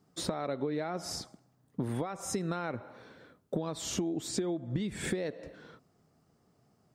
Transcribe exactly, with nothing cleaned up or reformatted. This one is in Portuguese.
Saara, Goiás, vacinar com a su, o seu Bifet